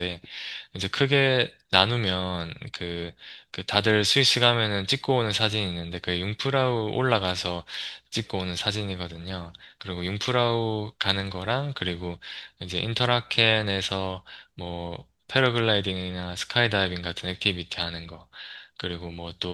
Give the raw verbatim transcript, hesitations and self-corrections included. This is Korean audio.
이제 크게 나누면 그, 그 다들 스위스 가면은 찍고 오는 사진이 있는데 그 융프라우 올라가서 찍고 오는 사진이거든요. 그리고 융프라우 가는 거랑 그리고 이제 인터라켄에서 뭐 패러글라이딩이나 스카이다이빙 같은 액티비티 하는 거. 그리고 뭐 또